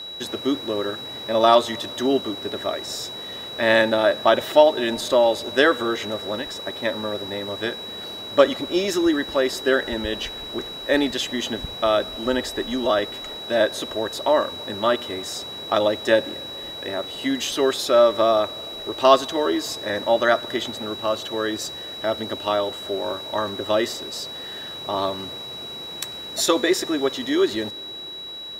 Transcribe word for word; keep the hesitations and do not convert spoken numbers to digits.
is the bootloader and allows you to dual boot the device. And uh, by default it installs their version of Linux. I can't remember the name of it. But you can easily replace their image with any distribution of uh, Linux that you like that supports ARM. In my case, I like Debian. They have a huge source of uh, repositories, and all their applications in the repositories have been compiled for ARM devices. Um, so basically what you do is you